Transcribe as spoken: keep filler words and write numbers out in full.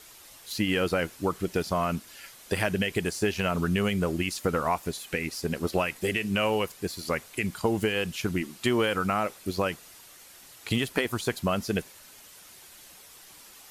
C E Os I've worked with this on, they had to make a decision on renewing the lease for their office space. And it was like, they didn't know if this was like in COVID, should we do it or not? It was like, can you just pay for six months and it,